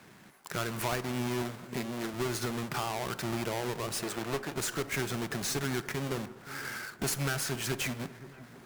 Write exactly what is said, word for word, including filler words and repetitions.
God, inviting you in your wisdom and power to lead all of us as we look at the scriptures and we consider your kingdom, this message that you